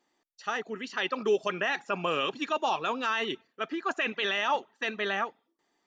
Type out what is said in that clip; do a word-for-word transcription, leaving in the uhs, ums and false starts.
ใช่คุณวิชัยต้องดูคนแรกเสมอพี่ก็บอกแล้วไงแล้วพี่ก็เซ็นไปแล้วเซ็นไปแล้ว